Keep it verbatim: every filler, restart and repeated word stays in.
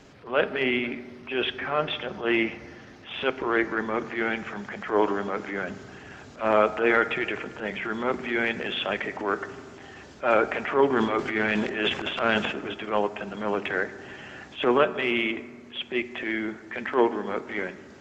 Let me just constantly separate remote viewing from controlled remote viewing. Uh, they are two different things. Remote viewing is psychic work. Uh, controlled remote viewing is the science that was developed in the military. So let me speak to controlled remote viewing.